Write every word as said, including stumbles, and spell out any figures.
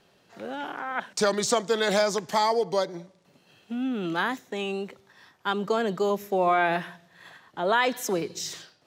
Ah. Tell me something that has a power button. Hmm, I think I'm gonna go for a light switch.